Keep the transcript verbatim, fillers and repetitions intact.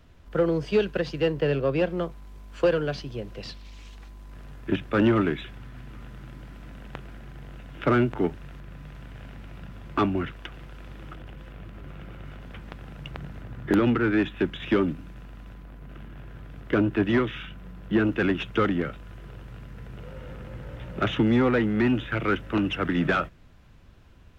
pronunció el presidente del gobierno fueron las siguientes. Españoles, Franco ha muerto. El hombre de excepción que ante Dios y ante la historia asumió la inmensa responsabilidad